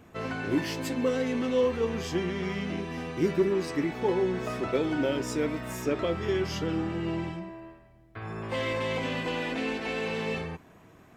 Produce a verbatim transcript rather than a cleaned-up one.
Лишь тьма и много лжи, и груз грехов был на сердце повешен.